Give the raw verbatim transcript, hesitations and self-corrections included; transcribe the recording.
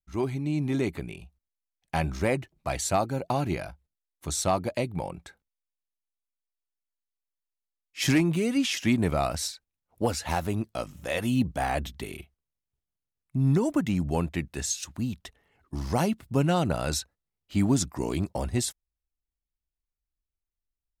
Rohini Nilekani, and read by Sagar Arya for Saga Egmont. Sringeri Srinivas was having a very bad day. Nobody wanted the sweet, ripe bananas he was growing on his